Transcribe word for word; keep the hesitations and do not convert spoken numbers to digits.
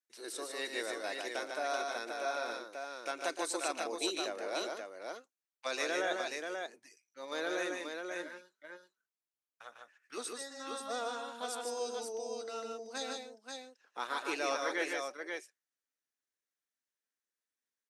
Eso es de verdad, que tanta, tanta, tanta cosa tan bonita, ¿verdad? ¿verdad? ¿Cuál era la, cuál era la, cómo era la, cómo era la, luz en las bajas por una mujer. Ajá, y la otra que es, la otra que es.